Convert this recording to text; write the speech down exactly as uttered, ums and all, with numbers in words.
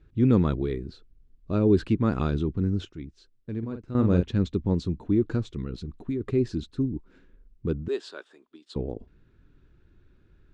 You know my ways. I always keep my eyes open in the streets, and in my time I have chanced upon some queer customers and queer cases too. But this, I think, beats all.